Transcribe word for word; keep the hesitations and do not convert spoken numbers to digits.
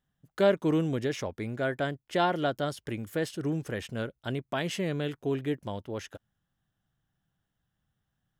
उपकार करून म्हज्या शॉपिंग कार्टांत चार लातां स्प्रिंग फेस्ट रूम फ्रेशनर आनी पांचशें एमएल कोलगेट माउथवॉश घाल.